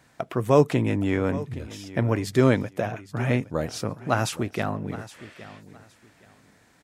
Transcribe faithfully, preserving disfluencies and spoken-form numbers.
provoking in you and, yes. and what he's doing with that, right? Right. So last week, Alan, we